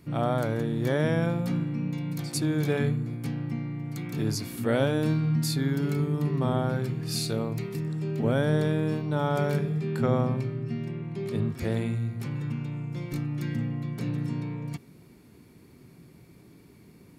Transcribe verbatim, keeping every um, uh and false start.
I am today is a friend to myself when I come in pain.